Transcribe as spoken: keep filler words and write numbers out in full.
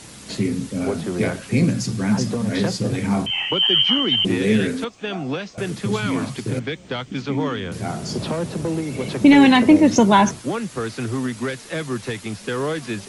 Uh, yeah, payments of ransom, right? So they have. But the jury did. It took them less than two hours to convict Doctor Zahoria. It's hard to believe what's. You know, and I think it's the last. One person who regrets ever taking steroids is